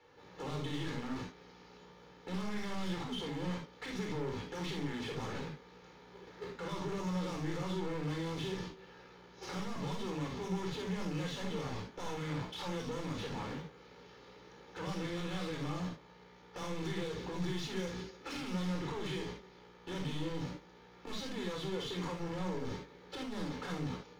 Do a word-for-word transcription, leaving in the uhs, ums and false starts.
တော်တည်ရနော်နိုင်ငံကယခုဆိုရင်ခေတ်ကိုရောက်ရှိနေဖြစ်ပါတယ်ကမ္ဘာကုလသမဂ္ဂမိသားစုဝင်နိုင်ငံဖြစ်ဆန္ဒဘောဇုံမှာပုံပေါ်ချင်းများလက်ဆိုင်စွာပါဝင်ဆောင်ရွက်သွားမှာဖြစ်ပါတယ်ကမ္ဘာနိုင်ငံများတွေမှာတောင်းပြီးတဲ့ကုန်စည်ရှိတဲ့နိုင်ငံတစ်ခုဖြစ်ရည်ရည်ဥစ္စာတွေရဆိုတဲ့စင်ကာပူများကိုတည်ငြိမ်ခံ